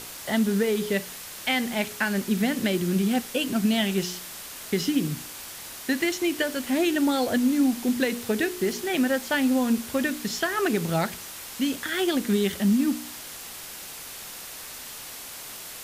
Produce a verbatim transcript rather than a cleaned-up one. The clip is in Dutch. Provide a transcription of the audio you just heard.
en bewegen en echt aan een event meedoen, die heb ik nog nergens gezien. Het is niet dat het helemaal een nieuw compleet product is. Nee, maar dat zijn gewoon producten samengebracht die eigenlijk weer een nieuw